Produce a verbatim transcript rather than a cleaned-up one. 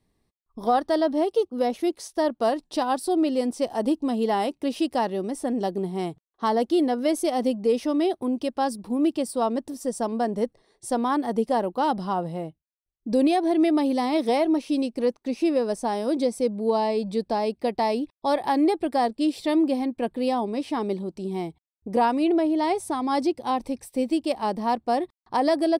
गौरतलब है कि वैश्विक स्तर पर चार सौ मिलियन से अधिक महिलाएं कृषि कार्यों में संलग्न हैं। हालांकि नब्बे से अधिक देशों में उनके पास भूमि के स्वामित्व से संबंधित समान अधिकारों का अभाव है। दुनिया भर में महिलाएं गैर मशीनीकृत कृषि व्यवसायों जैसे बुआई, जुताई, कटाई और अन्य प्रकार की श्रम गहन प्रक्रियाओं में शामिल होती हैं। ग्रामीण महिलाएं सामाजिक आर्थिक स्थिति के आधार पर अलग अलग